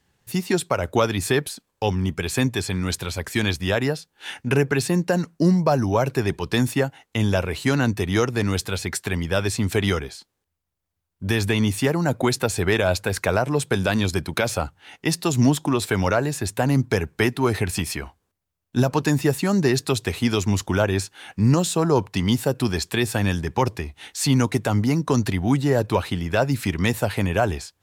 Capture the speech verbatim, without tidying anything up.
Ejercicios para cuádriceps, omnipresentes en nuestras acciones diarias, representan un baluarte de potencia en la región anterior de nuestras extremidades inferiores. Desde iniciar una cuesta severa hasta escalar los peldaños de tu casa, estos músculos femorales están en perpetuo ejercicio. La potenciación de estos tejidos musculares no solo optimiza tu destreza en el deporte, sino que también contribuye a tu agilidad y firmeza generales,